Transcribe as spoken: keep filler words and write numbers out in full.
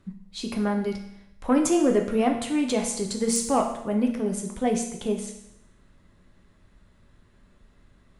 she commanded, pointing with a peremptory gesture to the spot where Nicholas had placed the kiss.